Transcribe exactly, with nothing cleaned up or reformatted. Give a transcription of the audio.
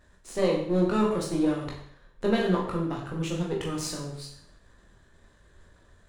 Say, we'll go across the yard. The men are not come back and we shall have it to ourselves.